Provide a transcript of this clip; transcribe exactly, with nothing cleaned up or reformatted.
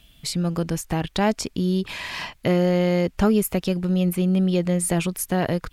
musimy go dostarczać i y, to jest tak jakby między innymi jeden z zarzutów,